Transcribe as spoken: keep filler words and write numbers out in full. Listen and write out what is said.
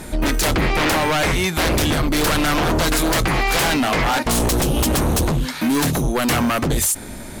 nitakupa mawaidha. Niliambiwa na makazi wa kukaa na watu ni ukuwa na mabesi.